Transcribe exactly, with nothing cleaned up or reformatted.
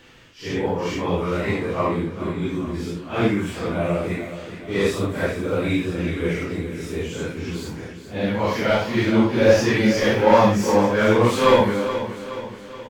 shape over small, but I think that probably probably good is I used to that I think based on the fact that he is an integration thing at the stage that we just and what you have to look at the savings at once, so there was so